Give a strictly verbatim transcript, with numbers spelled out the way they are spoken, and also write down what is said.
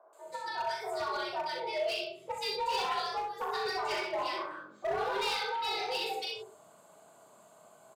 सवाई करते हुए सच्चे राज को समाचार किया था। उन्होंने अपने आदेश में